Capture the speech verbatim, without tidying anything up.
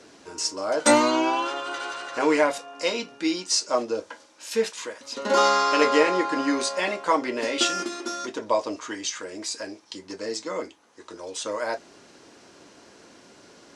then slide, and we have eight beats on the fifth fret. And again, you can use any combination with the bottom three strings and keep the bass going. You can also add